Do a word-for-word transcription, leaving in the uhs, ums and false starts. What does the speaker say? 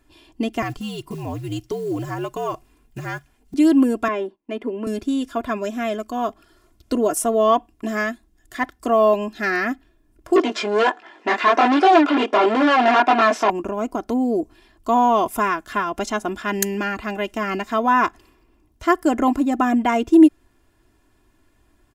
ในการที่คุณหมออยู่ในตู้นะคะแล้วก็นะคะยื่นมือไปในถุงมือที่เขาทำไว้ให้แล้วก็ตรวจสวอปนะคะคัดกรองหาผู้ติดเชื้อนะคะตอนนี้ก็ยังผลิตต่อเนื่องนะคะประมาณสองร้อยกว่าตู้ก็ฝากข่าวประชาสัมพันธ์มาทางรายการนะคะว่าถ้าเกิดโรงพยาบาลใดที่มี